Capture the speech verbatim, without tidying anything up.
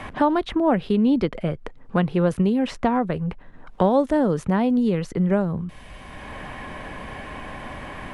how much more he needed it when he was near starving all those nine years in Rome.